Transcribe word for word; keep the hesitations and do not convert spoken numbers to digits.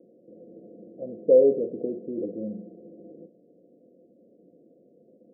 and so we have to go through it again.